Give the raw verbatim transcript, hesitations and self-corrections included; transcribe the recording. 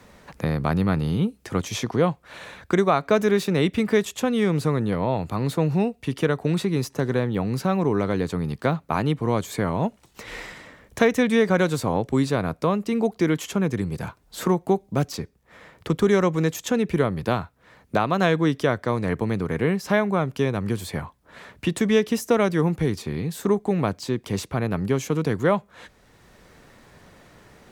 네, 많이 많이 들어주시고요. 그리고 아까 들으신 에이핑크의 추천 이유 음성은요, 방송 후 비키라 공식 인스타그램 영상으로 올라갈 예정이니까 많이 보러 와주세요. 타이틀 뒤에 가려져서 보이지 않았던 띵곡들을 추천해드립니다. 수록곡 맛집. 도토리 여러분의 추천이 필요합니다. 나만 알고 있기 아까운 앨범의 노래를 사연과 함께 남겨주세요. 비투비의 키스 더 라디오 홈페이지 수록곡 맛집 게시판에 남겨주셔도 되고요.